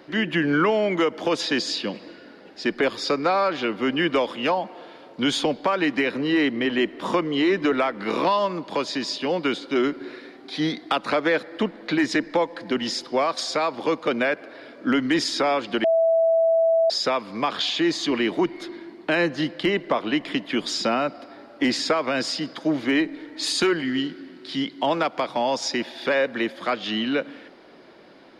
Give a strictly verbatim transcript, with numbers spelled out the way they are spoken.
Au début d'une longue procession, ces personnages venus d'Orient ne sont pas les derniers, mais les premiers de la grande procession de ceux qui, à travers toutes les époques de l'histoire, savent reconnaître le message de l'Écriture, savent marcher sur les routes indiquées par l'Écriture sainte et savent ainsi trouver celui qui, en apparence, est faible et fragile,